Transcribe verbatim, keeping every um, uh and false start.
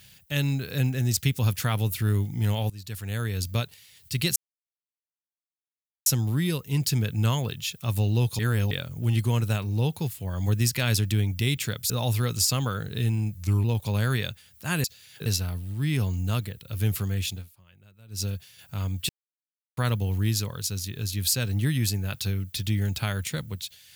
and, and, and these people have traveled through, you know, all these different areas, but to get some real intimate knowledge of a local area, when you go into that local forum where these guys are doing day trips all throughout the summer in their local area, that is, is a real nugget of information to find. That that is a um, just incredible resource, as you, as you've said, and you're using that to to do your entire trip, which